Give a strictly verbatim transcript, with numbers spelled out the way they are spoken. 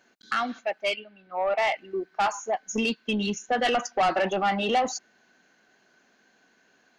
Ha un fratello minore, Lucas, slittinista della squadra giovanile austriaca.